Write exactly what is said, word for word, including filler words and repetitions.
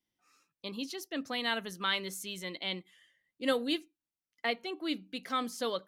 And he's just been playing out of his mind this season. And, you know, we've, I think we've become so